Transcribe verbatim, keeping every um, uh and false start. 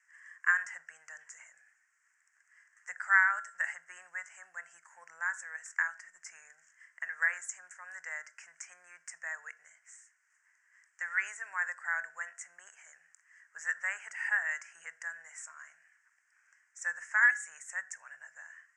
and had been done to him. The crowd that had been with him when he called Lazarus out of the tomb and raised him from the dead continued to bear witness. The reason why the crowd went to meet him was that they had heard he had done this sign. So the Pharisees said to one another,